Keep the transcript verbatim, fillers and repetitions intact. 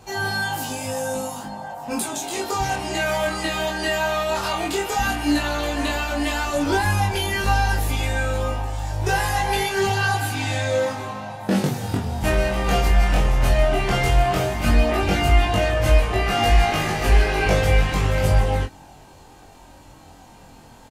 Love you. Don't you give up, no, no, no. I won't give up, no, no, no. Let me love you. Let me love you.